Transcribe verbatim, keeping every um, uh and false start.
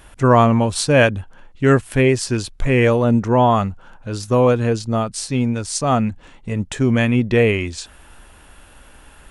Geronimo said, "Your face is pale and drawn, as though it has not seen the sun in too many days."